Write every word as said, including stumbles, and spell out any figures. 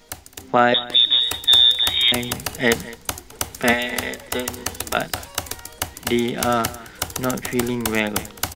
find at pattern, but they are not feeling well.